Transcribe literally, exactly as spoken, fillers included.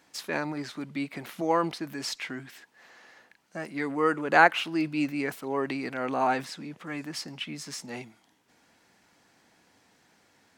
families would be conformed to this truth, that your word would actually be the authority in our lives. We pray this in Jesus' name.